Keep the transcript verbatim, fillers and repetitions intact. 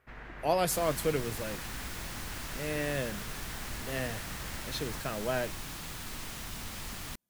all I saw on Twitter was like, man, man, that shit was kind of whack.